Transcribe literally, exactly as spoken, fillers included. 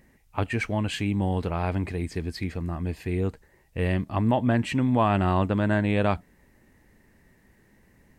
I just want to see more drive and creativity from that midfield. Um, I'm not mentioning Wijnaldum in any of that.